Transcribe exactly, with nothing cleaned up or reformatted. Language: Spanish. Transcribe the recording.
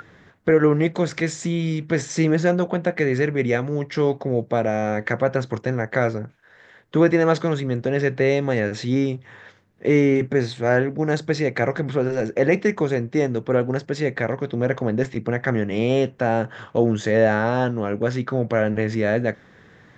Pero lo único es que sí, pues sí me estoy dando cuenta que sí serviría mucho como para capa de transporte en la casa. Tú que tienes más conocimiento en ese tema y así, eh, pues alguna especie de carro que, pues, o sea, eléctricos entiendo, pero alguna especie de carro que tú me recomiendes, tipo una camioneta o un sedán o algo así como para necesidades de acá.